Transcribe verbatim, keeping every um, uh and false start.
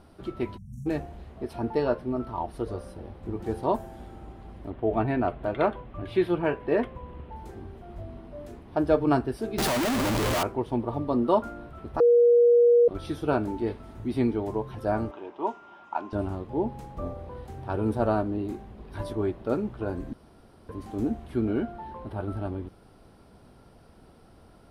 됐기 때문에 잔대 같은 건 다 없어졌어요. 이렇게 해서 보관해 놨다가 시술할 때 환자분한테 쓰기 전에 먼저 알코올 솜으로 한 번 더 시술하는 게 위생적으로 가장 그래도 안전하고 다른 사람이 가지고 있던 그런 또는 균을 다른 사람에게